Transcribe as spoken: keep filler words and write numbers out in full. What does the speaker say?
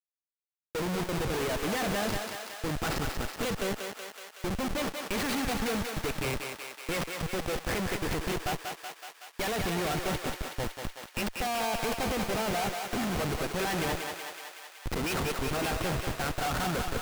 con un montón de pérdida de yardas, con pases completos. Entonces, esa sensación de que es poco gente que se flipa, ya la he tenido antes. Esta, esta temporada, cuando empezó el año, se dijo que una de las cosas que estaban trabajando, pues